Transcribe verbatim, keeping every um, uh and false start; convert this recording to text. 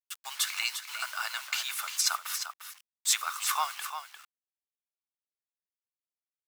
und lehnten an einem Kiefernzapf. Sie waren Freunde.